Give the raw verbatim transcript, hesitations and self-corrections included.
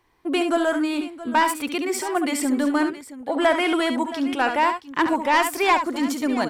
बेंगालरनि बास टिकेटनि सोमोन्दै सोंदोंमोन, अब्ला रेलवे बुकिं क्लार्कआ आंखौ गाज्रि आखु दिन्थिदोंमोन।